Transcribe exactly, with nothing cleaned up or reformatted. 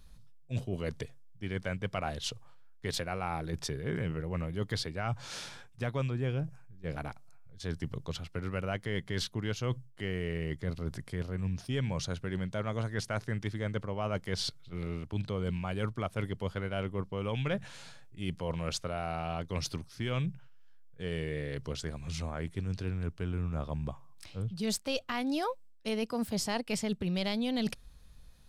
un juguete directamente para eso, que será la leche, ¿eh? Pero bueno, yo qué sé, ya, ya cuando llegue, llegará. Ese tipo de cosas, pero es verdad que, que es curioso que, que, que renunciemos a experimentar una cosa que está científicamente probada, que es el punto de mayor placer que puede generar el cuerpo del hombre, y por nuestra construcción eh, pues digamos, no, hay que no entrar en el pelo en una gamba, ¿sabes? Yo este año he de confesar que es el primer año en el que